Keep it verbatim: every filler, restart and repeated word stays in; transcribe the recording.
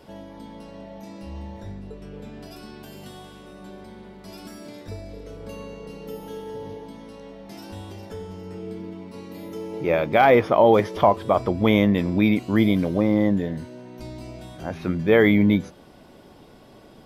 Yeah, Gaius always talks about the wind and we reading the wind, and that's some very unique